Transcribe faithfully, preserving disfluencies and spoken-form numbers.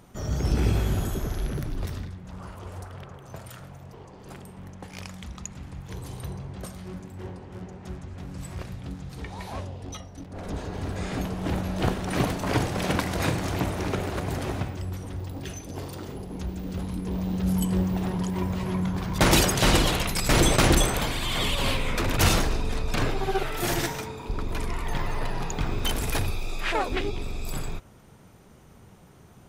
Help me.